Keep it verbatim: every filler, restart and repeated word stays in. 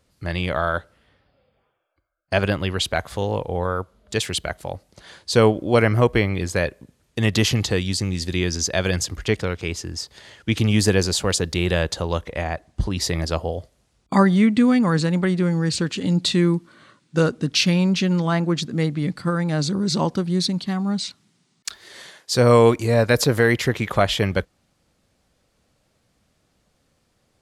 Many are evidently respectful or disrespectful. So what I'm hoping is that in addition to using these videos as evidence in particular cases, we can use it as a source of data to look at policing as a whole. Are you doing, or is anybody doing research into the, the change in language that may be occurring as a result of using cameras? So, yeah, that's a very tricky question, but